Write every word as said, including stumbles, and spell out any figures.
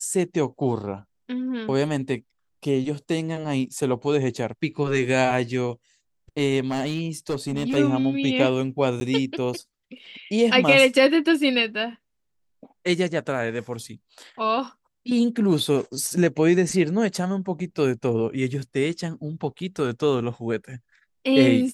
se te ocurra, Ujú. obviamente, que ellos tengan ahí, se lo puedes echar pico de gallo, eh, maíz, tocineta y Dios jamón mío. picado en cuadritos. Y es ¿A qué le más, echaste tocineta? ella ya trae de por sí. Oh, Incluso s- le podéis decir, no, échame un poquito de todo. Y ellos te echan un poquito de todos los juguetes. ¿en Ey,